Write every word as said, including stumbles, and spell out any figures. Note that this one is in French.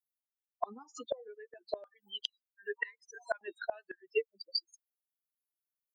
En instituant le répertoire unique, le texte permettra de lutter contre ceci.